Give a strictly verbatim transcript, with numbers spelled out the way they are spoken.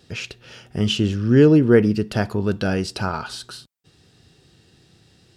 and she's really ready to tackle the day's tasks.